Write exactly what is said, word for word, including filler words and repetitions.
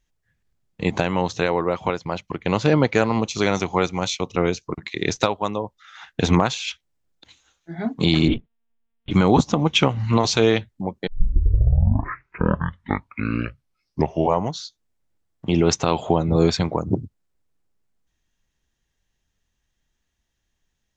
Y también me gustaría volver a jugar Smash porque no sé, me quedaron muchas ganas de jugar Smash otra vez porque he estado jugando Smash Ujú. y, y me gusta mucho. No sé, como que lo jugamos y lo he estado jugando de vez en cuando.